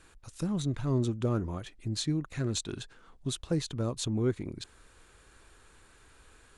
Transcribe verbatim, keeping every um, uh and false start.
A thousand pounds of dynamite in sealed canisters was placed about some workings.